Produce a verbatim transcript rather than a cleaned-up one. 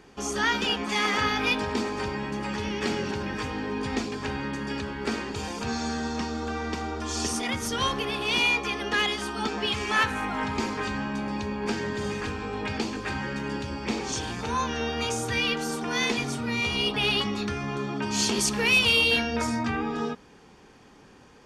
Screams.